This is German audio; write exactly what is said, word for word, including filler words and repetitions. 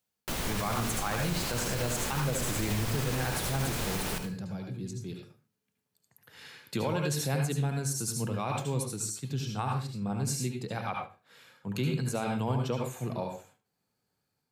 Wir waren uns einig, dass er das anders gesehen hätte, wenn er als Fernsehkorrespondent dabei gewesen wäre. Die Rolle des Fernsehmannes, des Moderators, des kritischen Nachrichtenmannes legte er ab und ging in seinem neuen Job voll auf.